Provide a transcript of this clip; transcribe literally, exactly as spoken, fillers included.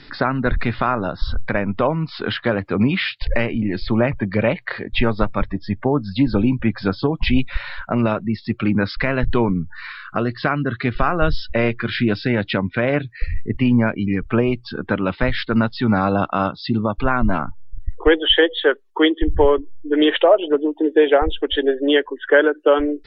Alexander Kefalas, trent'ons skeletonist, è il sulet grec che ha partecipato agli Olimpics a Sochi nella disciplina skeleton. Alexander Kefalas è cresciuto a Cianfer e tinha il plet per la festa nazionale a Silvaplana. Questo è quindi un po' la mia storia degli ultimi dieci anni, che c'è nel mio skeleton.